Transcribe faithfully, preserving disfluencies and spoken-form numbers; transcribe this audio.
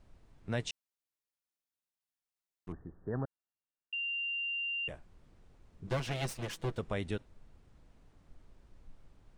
Начать системы. Даже если что-то пойдет